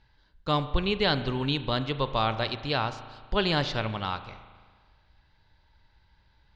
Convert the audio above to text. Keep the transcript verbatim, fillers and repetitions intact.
Company दे अंदरूनी बनज बपार दा इतिहास भलेआं शर्मनाक ऐ।